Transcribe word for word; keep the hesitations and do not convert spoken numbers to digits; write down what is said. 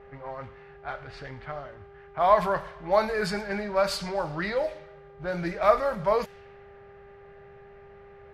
going on at the same time. However, one isn't any less more real than the other. Both